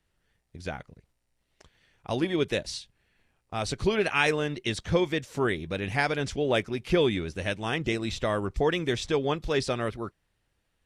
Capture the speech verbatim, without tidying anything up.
Exactly. I'll leave you with this. Uh, secluded island is COVID-free, but inhabitants will likely kill you, is the headline. Daily Star reporting there's still one place on Earth where